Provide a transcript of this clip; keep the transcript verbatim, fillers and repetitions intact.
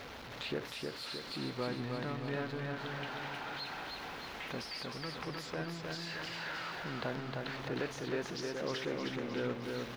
Und jetzt, jetzt, jetzt die beiden hinteren Werte. Das ist hundert Prozent. Und dann, dann der letzte Wert ist ausschlaggebend.